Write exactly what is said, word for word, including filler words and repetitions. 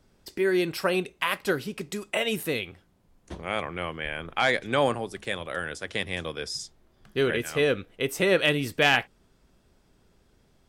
Shakespearean trained actor. He could do anything. I don't know, man. I no one holds a candle to Ernest. I can't handle this. Dude, right it's now. him. It's him, and he's back.